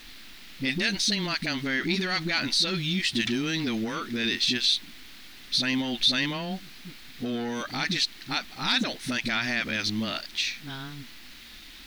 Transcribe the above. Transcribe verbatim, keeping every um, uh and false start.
It doesn't seem like I'm very, either I've gotten so used to doing the work that it's just same old, same old, or I just, I, I don't think I have as much. Uh.